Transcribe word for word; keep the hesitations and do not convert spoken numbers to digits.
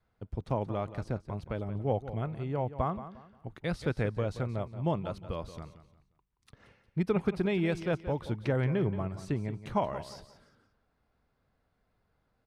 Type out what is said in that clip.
portabla kassettbandspelaren Walkman i Japan och S V T började sända Måndagsbörsen. nittonhundrasjuttionio släpper också Gary Numan singeln Cars.